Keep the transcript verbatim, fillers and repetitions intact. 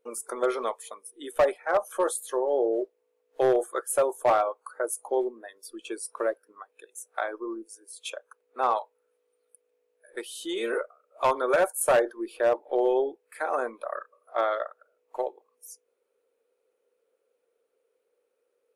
conversion options. If I have first row of Excel file has column names, which is correct in my case, I will leave this checked. Now, here on the left side we have all calendar uh, columns.